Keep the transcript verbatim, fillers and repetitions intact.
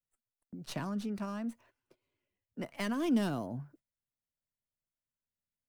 challenging times. And I know